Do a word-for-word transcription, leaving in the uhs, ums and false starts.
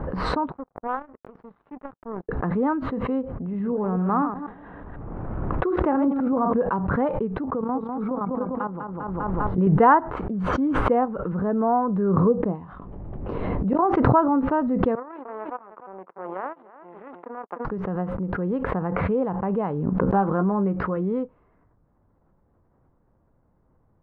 s'entrecroisent et se superposent. Rien ne se fait du jour au lendemain. Tout se termine toujours un peu après et tout commence toujours un peu avant. Les dates ici servent vraiment de repère. Durant ces trois grandes phases de chaos, il va y avoir un grand nettoyage. C'est justement parce que ça va se nettoyer que ça va créer la pagaille. On ne peut pas vraiment nettoyer